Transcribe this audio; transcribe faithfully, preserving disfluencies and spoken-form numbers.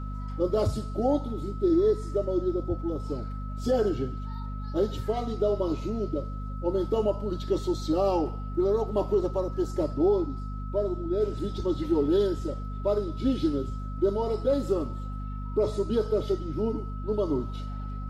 andasse contra os interesses da maioria da população. Sério, gente. A gente fala em dar uma ajuda, aumentar uma política social, melhorar alguma coisa para pescadores, para mulheres vítimas de violência, para indígenas, demora dez anos para subir a taxa de juros numa noite.